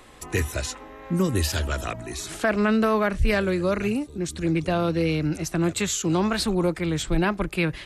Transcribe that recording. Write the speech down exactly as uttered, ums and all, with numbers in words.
Tezas no desagradables. Fernando García Loigorri, nuestro invitado de esta noche, su nombre seguro que le suena porque